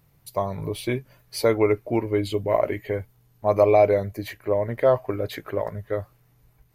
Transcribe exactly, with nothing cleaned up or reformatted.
Spostandosi, segue le curve isobariche, ma dall'area anticiclonica a quella ciclonica.